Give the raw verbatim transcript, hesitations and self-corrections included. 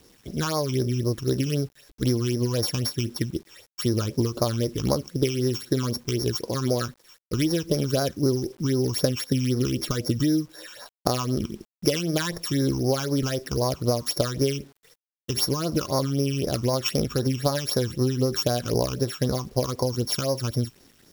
now you'll be able to redeem what you were able essentially to be, to like look on maybe a monthly basis, three months basis, or more. So these are things that we'll, we will essentially really try to do. Um, getting back to why we like a lot about Stargate, it's one of the Omni uh, blockchain for DeFi, so it really looks at a lot of different protocols itself. I think